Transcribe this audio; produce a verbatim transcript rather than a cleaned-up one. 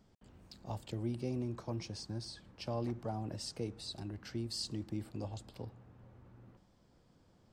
After regaining consciousness, Charlie Brown escapes and retrieves Snoopy from the hospital.